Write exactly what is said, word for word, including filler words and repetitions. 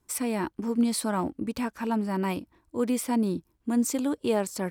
शाया भुबनेश्वराव बिथा खालामजानाय अ'डिशानि मोनसेल' एयार चार्टार।